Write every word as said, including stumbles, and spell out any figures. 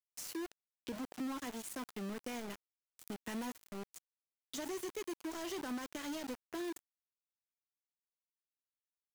sûr et beaucoup moins ravissant que le modèle. Ce n'est pas ma faute. J'avais été découragée dans ma carrière de peintre